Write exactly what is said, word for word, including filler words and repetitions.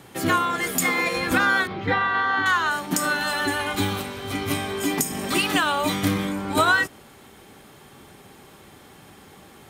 It's gonna stay on dry. We know what